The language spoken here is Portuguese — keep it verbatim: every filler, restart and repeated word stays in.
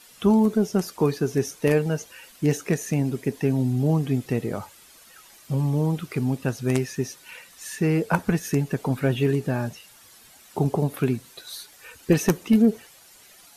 todas as coisas externas e esquecendo que tem um mundo interior. Um mundo que muitas vezes se apresenta com fragilidade, com conflitos, perceptível